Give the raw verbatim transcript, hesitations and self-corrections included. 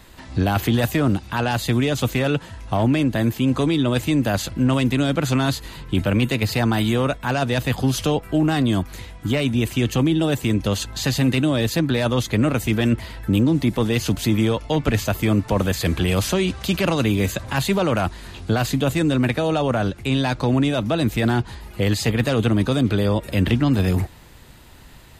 La afiliación a la Seguridad Social aumenta en cinco mil novecientas noventa y nueve personas y permite que sea mayor a la de hace justo un año. Ya hay dieciocho mil novecientos sesenta y nueve desempleados que no reciben ningún tipo de subsidio o prestación por desempleo. Soy Quique Rodríguez. Así valora la situación del mercado laboral en la Comunidad Valenciana el secretario autonómico de Empleo, Enric Nondedeu.